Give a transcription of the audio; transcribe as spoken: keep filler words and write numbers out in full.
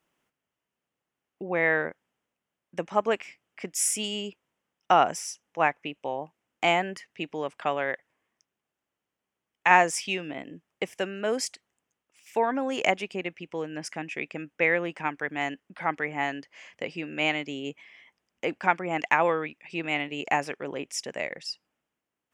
where the public could see us, Black people, and people of color as human. If the most formally educated people in this country can barely comprehend comprehend that humanity, comprehend our humanity as it relates to theirs.